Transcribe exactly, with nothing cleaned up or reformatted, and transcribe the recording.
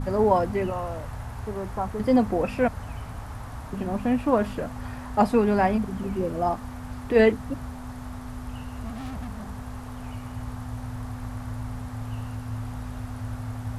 给了我这个这个奖学金的博士，只能升硕士啊，所以我就来英国读博了。对。